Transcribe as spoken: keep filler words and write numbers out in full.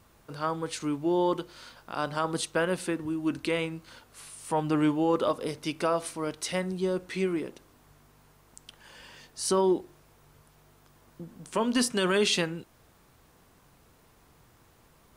and how much reward and how much benefit we would gain from the reward of i'tikaf for a ten year period. So from this narration,